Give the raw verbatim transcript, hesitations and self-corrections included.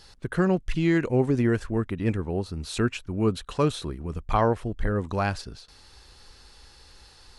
The colonel peered over the earthwork at intervals and searched the woods closely with a powerful pair of glasses.